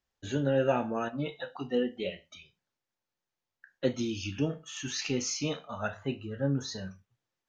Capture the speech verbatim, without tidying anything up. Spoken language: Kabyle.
Zunɣid Aɛemṛani akud ara d-iɛeddin, ad d-yeglu s uskasi ɣer taggara n usaru.